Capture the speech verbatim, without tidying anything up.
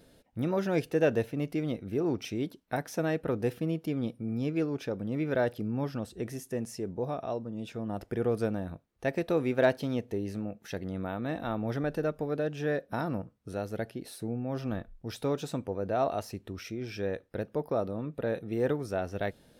Nemožno ich teda definitívne vylúčiť, ak sa najprv definitívne nevylúči alebo nevyvráti možnosť existencie Boha alebo niečoho nadprirodzeného. Takéto vyvrátenie teizmu však nemáme a môžeme teda povedať, že áno, zázraky sú možné. Už z toho, čo som povedal, asi tušíš, že predpokladom pre vieru v zázrak